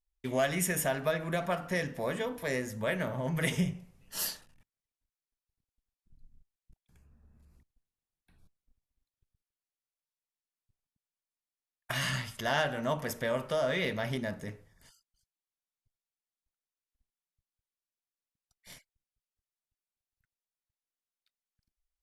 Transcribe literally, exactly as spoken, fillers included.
Igual y se salva alguna parte del pollo, pues bueno, hombre. Ay, claro, no, pues peor todavía, imagínate.